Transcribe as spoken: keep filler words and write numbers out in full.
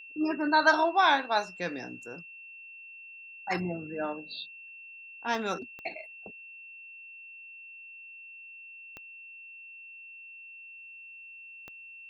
Tinha tentado a roubar, basicamente. Ai, meu Deus. Ai, meu Deus.